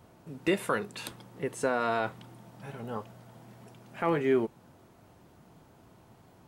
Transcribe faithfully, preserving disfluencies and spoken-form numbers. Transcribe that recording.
different. It's, uh, I don't know. How would you